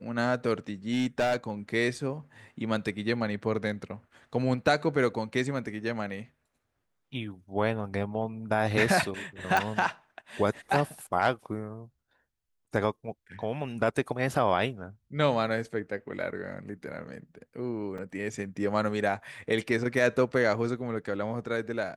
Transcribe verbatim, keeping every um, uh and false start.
una tortillita con queso y mantequilla de maní por dentro. Como un taco, pero con queso y mantequilla de maní. Y bueno, ¿qué monda es eso, weón? What the fuck, weón? O sea, ¿cómo, cómo monda te comes esa vaina? No, mano, es espectacular, weón, literalmente. Uh, no tiene sentido, mano. Mira, el queso queda todo pegajoso como lo que hablamos otra vez de la,